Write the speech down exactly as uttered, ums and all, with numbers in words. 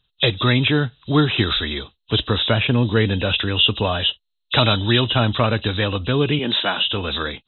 At Grainger, we're here for you with professional-grade industrial supplies. Count on real-time product availability and fast delivery.